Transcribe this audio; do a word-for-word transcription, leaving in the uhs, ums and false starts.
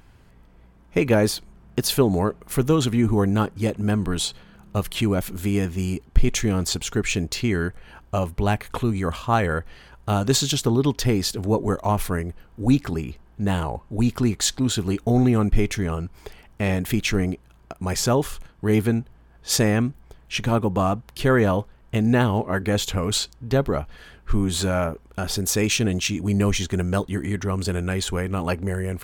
Hey guys, it's Fillmore. For those of you who are not yet members of Q F via the Patreon subscription tier of Black Kluge or higher, uh, this is just a little taste of what we're offering weekly now, weekly exclusively only on Patreon, and featuring myself, Raven, Sam, Chicago Bob, Cariel, and now our guest host, Deborah, who's uh, a sensation, and she we know she's going to melt your eardrums in a nice way, not like Marianne